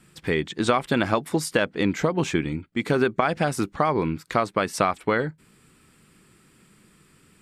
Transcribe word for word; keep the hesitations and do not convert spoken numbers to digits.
page is often a helpful step in troubleshooting because it bypasses problems caused by software,